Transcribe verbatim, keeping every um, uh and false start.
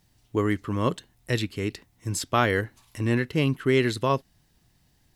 where we promote, educate, inspire, and entertain creators of all